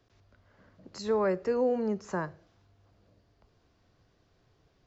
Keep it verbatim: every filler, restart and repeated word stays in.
джой ты умница